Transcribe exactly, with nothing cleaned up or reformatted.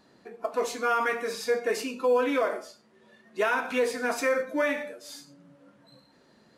aproximadamente sesenta y cinco bolívares. Ya empiecen a hacer cuentas.